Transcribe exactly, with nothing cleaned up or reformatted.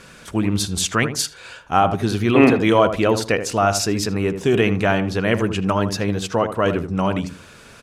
Williamson's strengths, uh, because if you looked mm. at the I P L stats last season, he had thirteen games, an average of nineteen, a strike rate of ninety